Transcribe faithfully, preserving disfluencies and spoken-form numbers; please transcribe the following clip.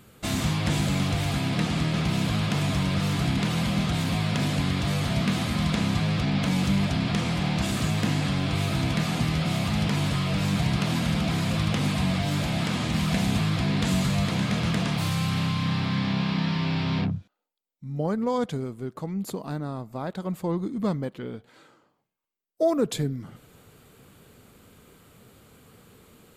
Moin Leute, willkommen zu einer weiteren Folge über Metal. Ohne Tim.